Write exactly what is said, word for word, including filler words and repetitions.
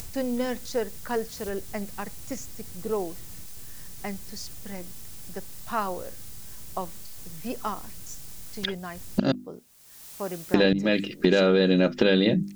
to nurture cultural and artistic growth, and to spread the power of the arts to unite people for a brighter future. El animal que esperaba ver en Australia.